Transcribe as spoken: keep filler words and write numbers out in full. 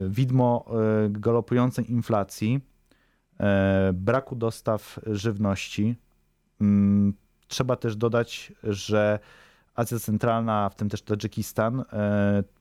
widmo galopującej inflacji, braku dostaw żywności. Trzeba też dodać, że Azja Centralna, w tym też Tadżykistan,